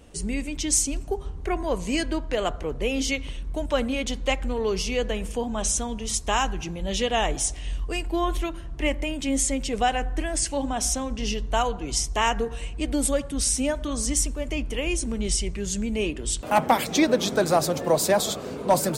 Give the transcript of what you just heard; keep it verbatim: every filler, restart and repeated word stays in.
dois mil e vinte e cinco, promovido pela Prodenge, Companhia de Tecnologia da Informação do Estado de Minas Gerais. O encontro pretende incentivar a transformação digital do Estado e dos oitocentos e cinquenta e três municípios mineiros. A partir da digitalização de processos, nós temos